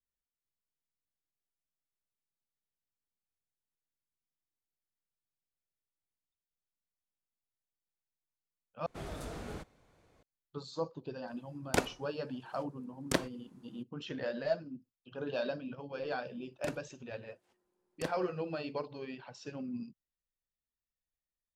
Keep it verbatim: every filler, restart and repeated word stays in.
اه بالظبط كده. يعني هم شويه بيحاولوا ان هم ي- ما يكونش الاعلام غير الاعلام اللي هو ايه اللي يتقال بس في الاعلام. بيحاولوا ان هم برضه يحسنوا من